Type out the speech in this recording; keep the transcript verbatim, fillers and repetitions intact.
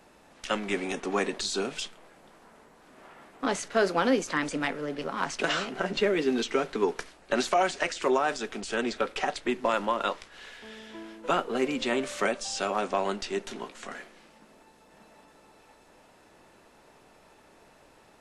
I'm giving it the weight it deserves. Well, I suppose one of these times he might really be lost, right? No, Jerry's indestructible. And as far as extra lives are concerned, he's got cats beat by a mile. But Lady Jane frets, so I volunteered to look for him.